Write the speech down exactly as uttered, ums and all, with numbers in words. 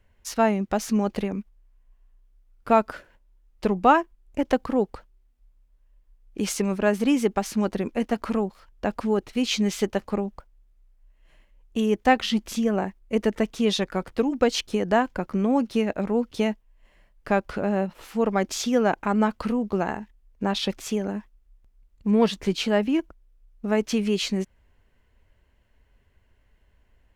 с вами посмотрим, как труба — это круг. Если мы в разрезе посмотрим, это круг. Так вот, вечность — это круг. И также тело — это такие же, как трубочки, да, как ноги, руки, как э, форма тела, она круглая, наше тело. Может ли человек войти в вечность?